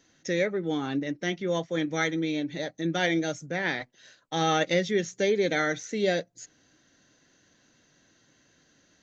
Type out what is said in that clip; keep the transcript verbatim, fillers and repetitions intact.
to everyone, and thank you all for inviting me and inviting us back. Uh, as you have stated, our C